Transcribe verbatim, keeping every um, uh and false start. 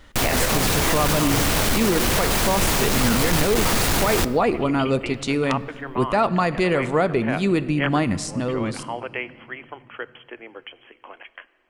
Yes, Mister Frobunny, you were quite frostbitten. Your nose was quite white when I looked at you, and without my bit of rubbing, you would be minus nose. Holiday free from trips to the emergency clinic.